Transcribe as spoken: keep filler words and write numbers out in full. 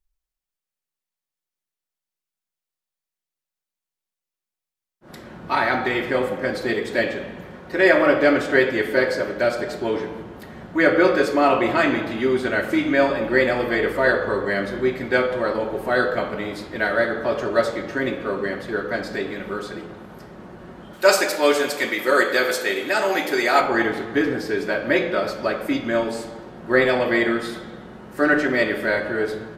Hi, I'm Dave Hill from Penn State Extension. Today I want to demonstrate the effects of a dust explosion. We have built this model behind me to use in our feed mill and grain elevator fire programs that we conduct to our local fire companies in our agricultural rescue training programs here at Penn State University. Dust explosions can be very devastating, not only to the operators of businesses that make dust, like feed mills, grain elevators, furniture manufacturers,